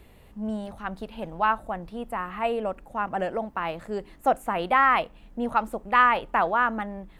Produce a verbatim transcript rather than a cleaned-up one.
มีความคิดเห็นว่าควรที่จะให้ลดความ alert ลงไปคือสดใสได้มีความสุขได้แต่ว่ามัน